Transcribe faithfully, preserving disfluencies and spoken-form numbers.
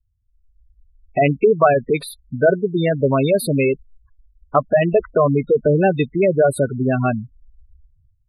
Antibiotics ਦਰਦ ਦੀਆਂ ਦਵਾਈਆਂ ਸਮੇਤ ਐਪੈਂਡੈਕਟੋਮੀ ਤੋਂ ਪਹਿਲਾਂ ਦਿੱਤੀਆਂ ਜਾ ਸਕਦੀਆਂ ਹਨ।